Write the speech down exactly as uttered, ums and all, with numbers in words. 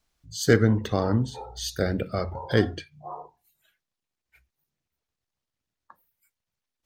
Seven times stand up eight.